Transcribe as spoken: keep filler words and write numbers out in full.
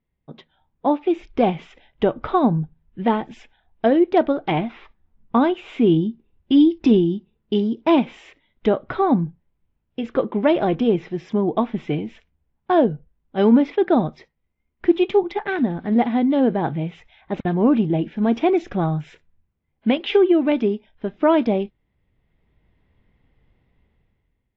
office desk dot com. That's O F F I C E D E S dot com. It's got great ideas for small offices. Oh, I almost forgot. Could you talk to Anna and let her know about this, as I'm already late for my tennis class? Make sure you're ready for Friday.